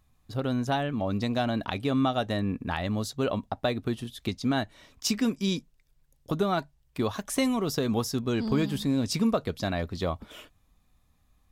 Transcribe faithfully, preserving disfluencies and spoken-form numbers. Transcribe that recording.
서른 살 뭐 언젠가는 아기 엄마가 된 나의 모습을 아빠에게 보여줄 수 있겠지만 지금 이 고등학교 학생으로서의 모습을 음. 보여줄 수 있는 건 지금밖에 없잖아요. 그죠?